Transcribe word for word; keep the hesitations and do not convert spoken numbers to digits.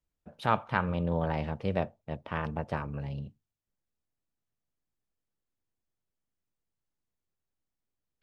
ชอบทำเมนูอะไรครับที่แบบแบบทานประจำอะไรอย่างงี้